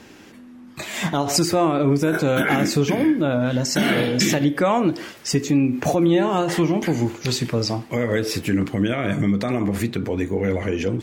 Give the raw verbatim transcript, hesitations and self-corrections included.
Alors ce soir, vous êtes à Saujon, la salle Salicorne. C'est une première à Saujon pour vous, je suppose. Oui, ouais, c'est une première et en même temps, on en profite pour découvrir la région.